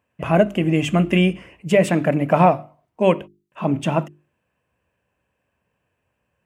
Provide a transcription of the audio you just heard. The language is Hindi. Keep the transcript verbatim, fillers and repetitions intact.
भारत के विदेश मंत्री जयशंकर ने कहा, कोट, हम चाहते